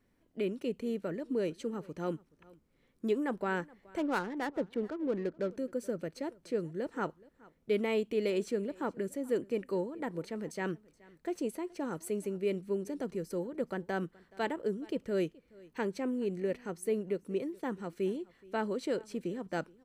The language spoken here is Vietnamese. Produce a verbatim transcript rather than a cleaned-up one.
đến kỳ thi vào lớp mười trung học phổ thông. Những năm qua, Thanh Hóa đã tập trung các nguồn lực đầu tư cơ sở vật chất trường lớp học. Đến nay, tỷ lệ trường lớp học được xây dựng kiên cố đạt một trăm phần trăm. Các chính sách cho học sinh sinh viên vùng dân tộc thiểu số được quan tâm và đáp ứng kịp thời. Hàng trăm nghìn lượt học sinh được miễn giảm học phí và hỗ trợ chi phí học tập.